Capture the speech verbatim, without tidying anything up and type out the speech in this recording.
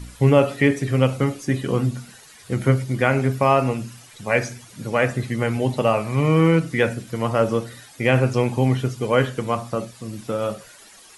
hundertvierzig, hundertfünfzig und im fünften Gang gefahren und du weißt, du weißt nicht, wie mein Motor da die ganze Zeit gemacht hat, also die ganze Zeit so ein komisches Geräusch gemacht hat und äh,